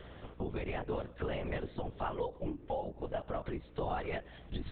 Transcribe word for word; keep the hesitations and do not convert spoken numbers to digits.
O vereador Clemerson falou um pouco da própria história de